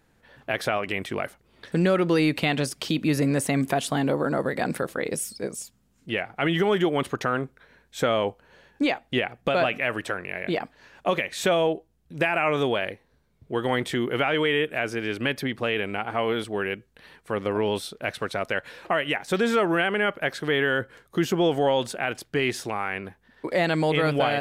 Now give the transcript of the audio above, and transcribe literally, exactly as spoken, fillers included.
exile, gain two life. Notably, you can't just keep using the same fetch land over and over again for free. Is, is... Yeah. I mean, you can only do it once per turn. So, yeah. Yeah. But, but like every turn. Yeah, yeah. Yeah. Okay. So that out of the way, we're going to evaluate it as it is meant to be played and not how it is worded for the rules experts out there. All right. Yeah. So this is a ramming up excavator, Crucible of Worlds at its baseline. And a Muldrotha